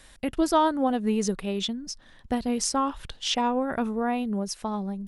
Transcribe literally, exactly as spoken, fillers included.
It was on one of these occasions that a soft shower of rain was falling,